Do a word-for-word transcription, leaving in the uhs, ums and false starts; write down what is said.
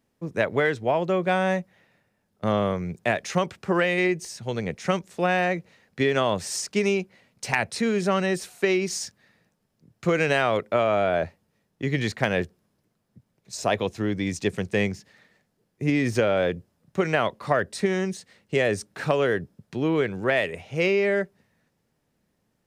that Where's Waldo guy, um, at Trump parades, holding a Trump flag, being all skinny, tattoos on his face, putting out, uh, you can just kind of cycle through these different things. He's uh, putting out cartoons. He has colored blue and red hair.